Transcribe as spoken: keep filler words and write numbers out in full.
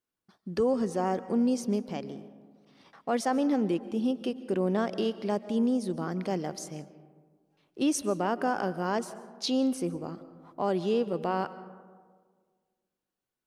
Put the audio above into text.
دو ہزار انیس میں پھیلی۔ اور سامعین، ہم دیکھتے ہیں کہ کرونا ایک لاطینی زبان کا لفظ ہے۔ اس وبا کا آغاز چین سے ہوا اور یہ وبا